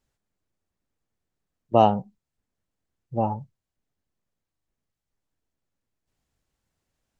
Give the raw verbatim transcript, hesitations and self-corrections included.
Vâng, vâng.